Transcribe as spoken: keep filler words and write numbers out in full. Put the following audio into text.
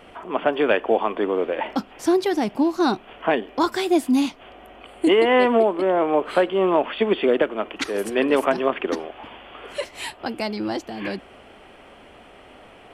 まあ、さんじゅう代後半ということで。あ、さんじゅう代後半、はい、若いですね。えー、もう、ね、もう最近の節々が痛くなってきて年齢を感じますけども。わかりました。あの